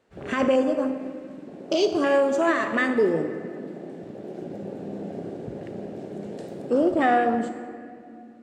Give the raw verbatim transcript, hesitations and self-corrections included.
hai b chứ con. Ít hơn số hạt mang đường. Ít hơn